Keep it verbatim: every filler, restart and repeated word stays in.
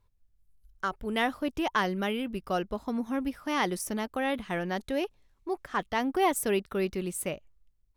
আপোনাৰ সৈতে আলমাৰীৰ বিকল্পসমূহৰ বিষয়ে আলোচনা কৰাৰ ধাৰণাটোৱে মোক খাটাংকৈ আচৰিত কৰি তুলিছে।